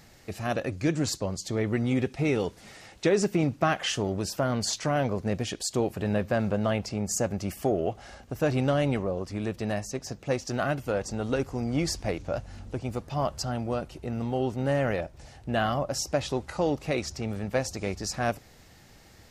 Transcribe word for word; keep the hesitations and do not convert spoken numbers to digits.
They've had a good response to a renewed appeal. Josephine Backshall was found strangled near Bishop Stortford in November nineteen seventy-four. The thirty-nine-year-old who lived in Essex had placed an advert in a local newspaper looking for part-time work in the Malden area. Now, a special cold case team of investigators have